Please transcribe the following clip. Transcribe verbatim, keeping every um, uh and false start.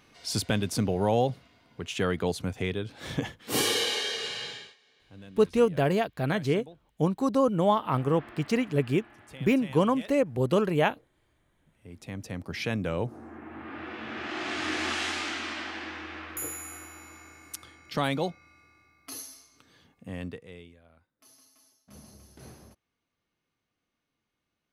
Suspended cymbal roll, which Jerry Goldsmith hated. ᱯᱟᱹᱛᱭᱟᱹᱣ ᱫᱟᱲᱮᱭᱟᱜ ᱠᱟᱱᱟ ᱡᱮ ᱩᱱᱠᱩ ᱫᱚ ᱱᱚᱣᱟ ᱟᱸᱜᱨᱚᱯ ᱠᱤᱪᱨᱤᱡ ᱞᱟᱹᱜᱤᱫ ᱵᱤᱱ ᱜᱚᱱᱚᱝ ᱛᱮ ᱵᱚᱫᱚᱞ ᱨᱮᱭᱟᱜ a tam tam crescendo. Triangle and a uh...